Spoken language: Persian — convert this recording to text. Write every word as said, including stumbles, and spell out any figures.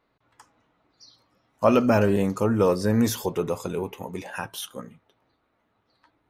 حالا برای این کار لازم نیست خود را داخل اتومبیل حبس کنید.